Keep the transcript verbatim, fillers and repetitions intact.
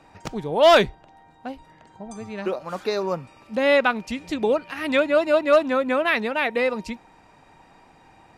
Ui dồi ôi. Ấy, có một cái gì này? Tượng mà nó kêu luôn. D bằng chín trừ bốn. À nhớ nhớ nhớ nhớ nhớ nhớ này, nhớ này, D bằng chín.